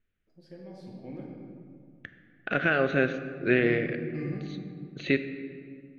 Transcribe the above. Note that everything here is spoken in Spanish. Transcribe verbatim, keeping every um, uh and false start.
¿Cómo se llama? ¿Sukuna? Ajá, o sea, es, eh, Ujú. s- sí,